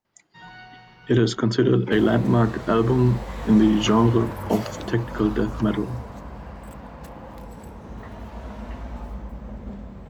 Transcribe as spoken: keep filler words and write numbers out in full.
It is considered a landmark album in the genre of technical death metal.